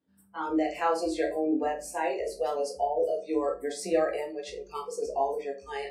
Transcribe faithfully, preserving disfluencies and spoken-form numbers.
um, that houses your own website as well as all of your, your C R M, which encompasses all of your client